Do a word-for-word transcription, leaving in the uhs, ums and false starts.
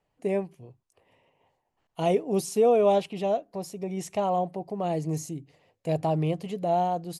Tempo. Aí o seu eu acho que já conseguiria escalar um pouco mais nesse tratamento de dados,